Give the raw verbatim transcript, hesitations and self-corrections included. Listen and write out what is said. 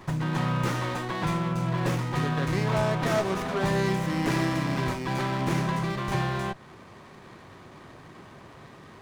Looked at me like I was crazy.